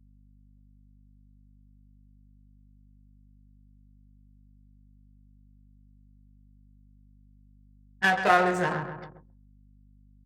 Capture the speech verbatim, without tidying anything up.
Atualizar.